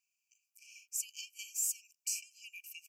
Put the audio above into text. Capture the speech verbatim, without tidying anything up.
So of this, some two hundred fifty